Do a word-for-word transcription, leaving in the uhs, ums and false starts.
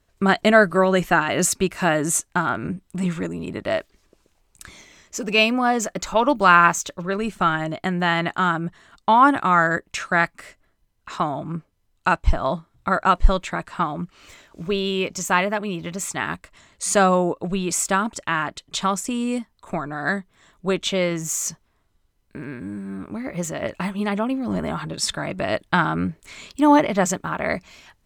my inner girly thighs because um, they really needed it. So the game was a total blast, really fun. And then um, on our trek home, uphill, our uphill trek home, we decided that we needed a snack. So we stopped at Chelsea Corner, which is... Mm, where is it? I mean, I don't even really know how to describe it. Um, you know what? It doesn't matter.